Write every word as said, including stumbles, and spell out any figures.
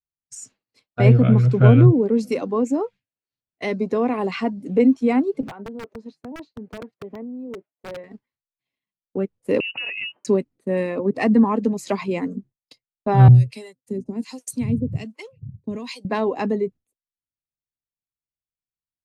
فهي كانت أيوه، أيوه مخطوبة له فعلًا. ورُشدي أباظة آآ بيدوّر على حد بنت يعني تبقى عندها تلتاشر سَنة عشان تعرف تغني وت وت وت وتقدّم عرض مسرحي يعني. آه. فكانت سعاد حسني عايزة تقدّم، فراحت بقى وقبلت